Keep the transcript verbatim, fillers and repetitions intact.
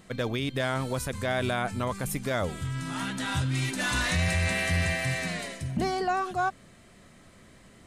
Wadawida wasagala na wakasigaw. Lilonggo